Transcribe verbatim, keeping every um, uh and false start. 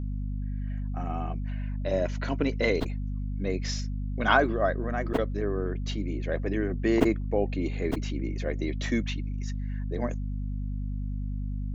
Um, if company A makes, when I grew right, when I grew up, there were T Vs, right? But they were big, bulky, heavy T Vs, right? They were tube T Vs. They weren't